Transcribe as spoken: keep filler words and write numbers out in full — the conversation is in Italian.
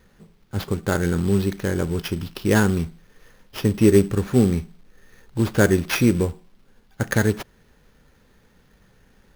ascoltare la musica e la voce di chi ami, sentire i profumi, gustare il cibo, accarezzare